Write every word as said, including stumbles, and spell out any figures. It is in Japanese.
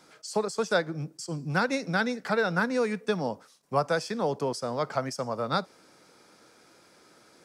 そ, れそしたらその 何, 何彼ら何を言っても私のお父さんは神様だな。